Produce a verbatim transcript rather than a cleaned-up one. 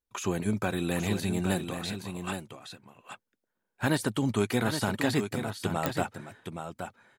juoksuen ympärilleen Helsingin lentoasemalla. Hänestä tuntui kerrassaan käsittämättömältä,